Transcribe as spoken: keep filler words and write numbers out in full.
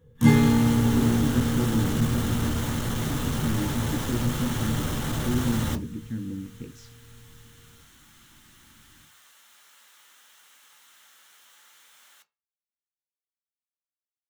Determine the case.